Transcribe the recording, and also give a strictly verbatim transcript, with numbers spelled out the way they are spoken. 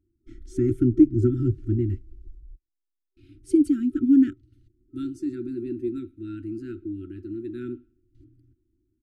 sẽ phân tích rõ hơn vấn đề này. Xin chào anh Phạm Huân ạ. Vâng, xin chào biên tập viên Thúy Ngọc và thính giả của Đài Tiếng nói Việt Nam.